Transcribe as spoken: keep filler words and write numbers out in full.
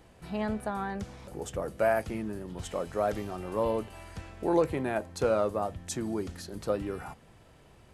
Hands-on. We'll start backing and then we'll start driving on the road. We're looking at uh, about two weeks until you're